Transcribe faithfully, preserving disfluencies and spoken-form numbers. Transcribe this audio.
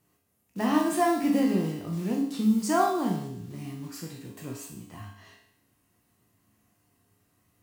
나 항상 그대를, 오늘은 김정은의 목소리로 들었습니다.